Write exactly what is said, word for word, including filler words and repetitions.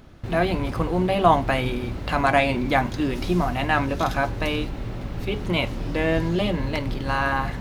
แล้วอย่างนี้คุณอุ้มได้ลองไปทำอะไรอย่างอื่นที่หมอแนะนำหรือเปล่าครับไปฟิตเนสเดินเล่นเล่นกีฬา